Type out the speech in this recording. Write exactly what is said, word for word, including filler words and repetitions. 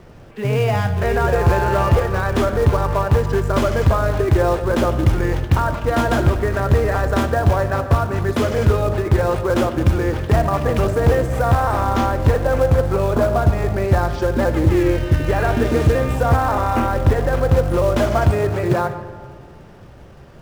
Play and then I middle of the night when me walk on the streets and when me find the girls where love to play. Hot girl are looking at me eyes and them wine up for me. Miss when me love the girls where love to play. Them up me no say this song. Get them with the flow, them I need me action every day. Get up to get inside. Get them with the flow, them I need me action.